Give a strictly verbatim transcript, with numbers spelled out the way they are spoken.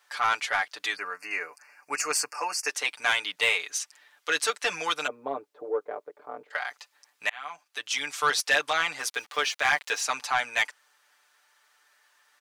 contract to do the review, which was supposed to take ninety days, but it took them more than a month to work out the contract. Now, the June first deadline has been pushed back to sometime next